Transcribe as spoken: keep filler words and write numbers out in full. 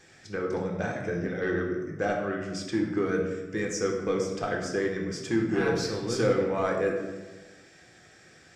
There's no going back. You know, Baton Rouge was too good. Being so close to Tiger Stadium was too good. Absolutely. So uh, it